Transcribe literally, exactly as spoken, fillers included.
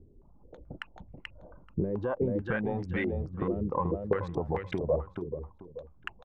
Niger Independence Day happened on the first of October.